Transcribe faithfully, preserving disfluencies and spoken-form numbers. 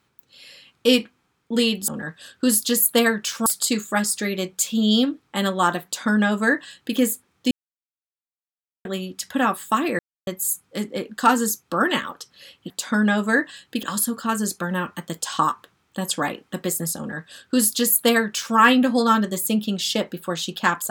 It leads owner who's just there trying to frustrated team and a lot of turnover because the to put out fire, it's it, it causes burnout. Turnover but also causes burnout at the top. That's right, the business owner who's just there trying to hold on to the sinking ship before she capsizes.